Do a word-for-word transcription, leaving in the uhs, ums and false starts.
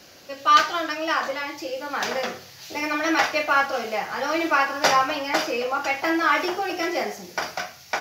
പാത്രം ഉണ്ടെങ്കിൽ അതിലാണ് ചെയ്ത് നല്ലത്. അല്ലെങ്കിൽ നമ്മുടെ മറ്റേ പാത്രം ഇല്ല, അലോയിന് പാത്രത്തിലാകുമ്പോൾ ഇങ്ങനെ ചെയ്യുമ്പോൾ പെട്ടെന്ന് അടിക്കൊഴിക്കാൻ ചാൻസ് ഉണ്ട്.